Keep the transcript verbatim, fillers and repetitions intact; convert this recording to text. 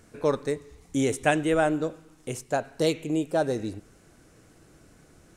Corte y están llevando esta técnica de